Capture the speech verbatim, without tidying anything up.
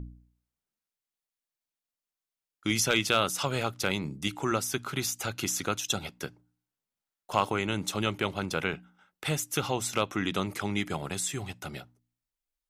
의사이자 사회학자인 니콜라스 크리스타키스가 주장했듯 과거에는 전염병 환자를 패스트하우스라 불리던 격리병원에 수용했다면